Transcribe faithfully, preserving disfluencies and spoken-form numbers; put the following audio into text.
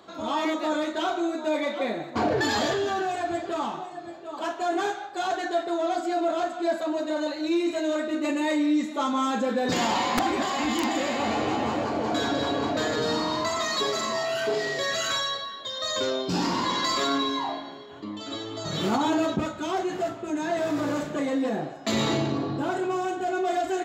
ಭಾರತ ರೈತಾಪಿ ಉದ್ಯೋಗಕ್ಕೆ ಎಲ್ಲರೂ ಬಿಟ್ಟು ಕತ್ತನಕ್ಕಾದ ತೊಟ್ಟು ವಲಸೆ ಎಂಬ ರಾಜಕೀಯ ಸಮುದ್ರದಲ್ಲಿ ಈಜಲು ಹೊರಟಿದ್ದೇನೆ ಈ ಸಮಾಜದಲ್ಲಿ. ನಾನೊಬ್ಬ ಕಾದು ತೊಟ್ಟು ನ್ಯಾಯ ಎಂಬ ರಸ್ತೆಯಲ್ಲಿ ಧರ್ಮ